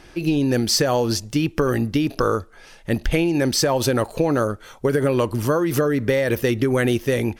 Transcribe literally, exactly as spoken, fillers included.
digging themselves deeper and deeper and painting themselves in a corner where they're going to look very, very bad if they do anything